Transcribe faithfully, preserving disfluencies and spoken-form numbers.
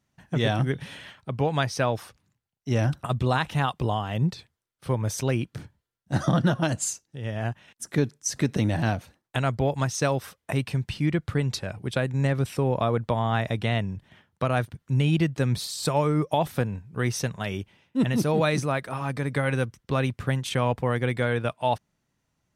Yeah. I bought myself yeah. a blackout blind for my sleep. Oh, nice. Yeah. It's good. It's a good thing to have. And I bought myself a computer printer, which I'd never thought I would buy again. But I've needed them so often recently. And it's always like, oh, I got to go to the bloody print shop or I got to go to the office.